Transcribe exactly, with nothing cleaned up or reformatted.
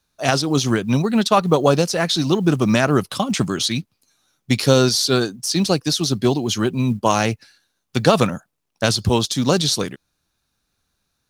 as it was written. And we're going to talk about why that's actually a little bit of a matter of controversy, because uh, it seems like this was a bill that was written by the governor as opposed to legislators.